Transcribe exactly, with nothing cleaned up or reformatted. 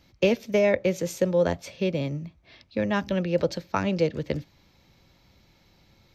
If there is a symbol that's hidden, you're not going to be able to find it within